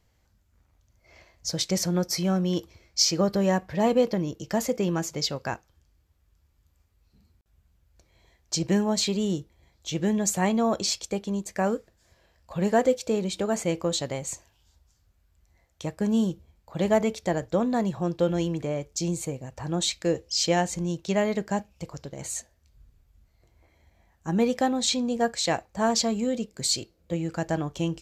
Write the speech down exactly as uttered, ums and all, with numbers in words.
そしてその強み、仕事やプライベートに活かせていますでしょうか？自分を知り、自分の才能を意識的に使う、これができている人が成功者です。逆に、これができたらどんなに本当の意味で人生が楽しく幸せに生きられるかってことです。アメリカの心理学者ターシャ・ユーリック氏という方の研究